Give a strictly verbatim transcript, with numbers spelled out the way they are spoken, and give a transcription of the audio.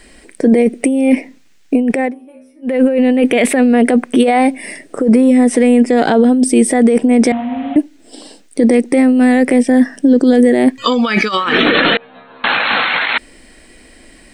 तो देखती हैं इनका रिएक्शन। देखो इन्होंने कैसा मेकअप किया है, खुद ही हंस रही हैं। तो अब हम शीशा देखने जा रहे हैं, तो देखते हैं हमारा कैसा लुक लग रहा है। Oh my God.